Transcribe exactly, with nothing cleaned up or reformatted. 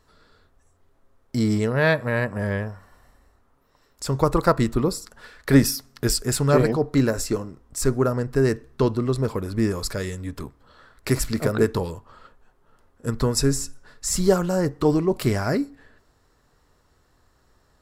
Y... son cuatro capítulos. Chris, es, es una sí. recopilación seguramente de todos los mejores videos que hay en YouTube, que explican okay. de todo. Entonces, sí habla de todo lo que hay,